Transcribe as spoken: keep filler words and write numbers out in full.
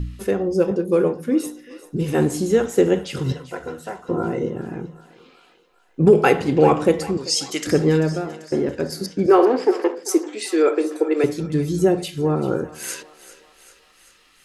faire onze heures de vol en plus. Mais vingt-six heures, c'est vrai que tu reviens pas comme ça, quoi. Et, euh... Bon, et puis bon, après tout, si t'es très bien là-bas, il n'y a pas de souci. Non, non, c'est plus euh, une problématique de visa, tu vois. Euh...